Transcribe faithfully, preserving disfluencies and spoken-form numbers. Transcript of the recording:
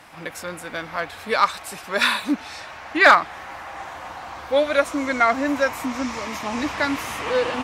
Und jetzt sollen sie dann halt vierundachtzig werden. Ja, wo wir das nun genau hinsetzen, sind wir uns noch nicht ganz äh, im